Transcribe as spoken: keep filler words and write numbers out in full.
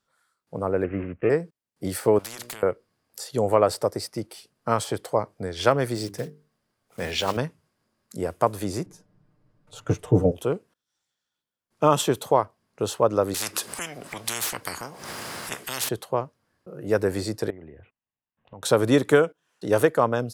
on a la visiter. Il faut dire que si on voit la statistique, un sur trois n'est jamais visité, mais jamais, il n'y a pas de visite, ce que je trouve honteux. un sur trois reçoit de la visite une ou deux fois par an, et un sur trois, il y a des visites régulières. Donc ça veut dire qu'il y avait quand même